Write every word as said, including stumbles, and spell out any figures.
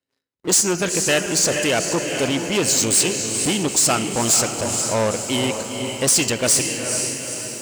इस नज़र के तहत इस हफ्ते आपको करीबी अज़ीज़ों से भी नुकसान पहुंच सकता है और एक ऐसी जगह से